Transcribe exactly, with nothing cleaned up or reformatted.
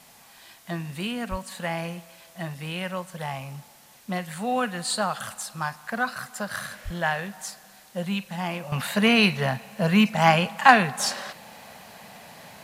Een wereld vrij, een wereld rein. Met woorden zacht, maar krachtig luid, riep hij om vrede, riep hij uit.